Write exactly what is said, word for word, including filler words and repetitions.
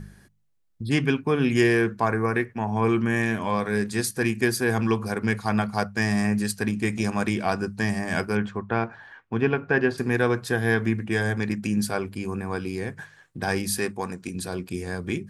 जी बिल्कुल, ये पारिवारिक माहौल में और जिस तरीके से हम लोग घर में खाना खाते हैं, जिस तरीके की हमारी आदतें हैं, अगर छोटा, मुझे लगता है जैसे मेरा बच्चा है, अभी बिटिया है मेरी, तीन साल की होने वाली है, ढाई से पौने तीन साल की है अभी।